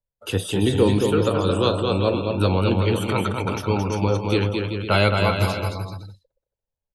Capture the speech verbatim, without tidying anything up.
Kesinlikle olmuştur da Arzu Atlı onların zamanında biliyorsun kanka konuşma konuşma yok, direkt dayak vardı.